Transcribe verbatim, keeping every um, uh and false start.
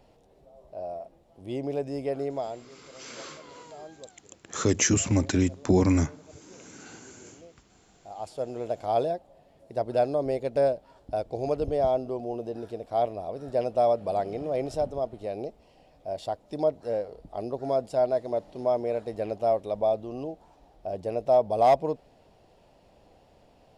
Хочу смотреть порно. අස්වැන්න වලට කාලයක්. ඉතින් අපි දන්නවා මේකට කොහොමද මේ ආණ්ඩුව මුණ දෙන්න කියන කාරණාව. ඉතින් ජනතාවත් බලන් ඉන්නවා. ඒ නිසා තමයි අපි කියන්නේ ශක්තිමත් අනුර කුමාර දිසානායක මැතිතුමා මේ රටේ ජනතාවට ලබා දුන්නු ජනතාව බලාපොරොත්තු